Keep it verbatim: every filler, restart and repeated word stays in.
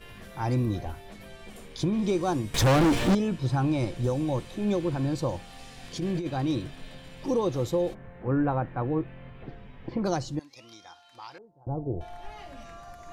아닙니다. 김계관 전 일 부상의 영어 통역을 하면서 김계관이 끌어져서 올라갔다고 생각하시면 됩니다. 말을 잘하고